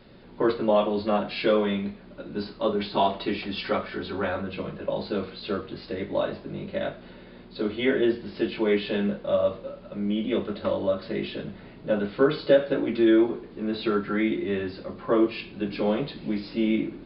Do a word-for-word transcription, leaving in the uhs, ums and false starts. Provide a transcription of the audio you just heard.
Of course, the model is not showing uh, this other soft tissue structures around the joint that also serve to stabilize the kneecap. So here is the situation of a medial patellar luxation. Now the first step that we do in the surgery is approach the joint. We see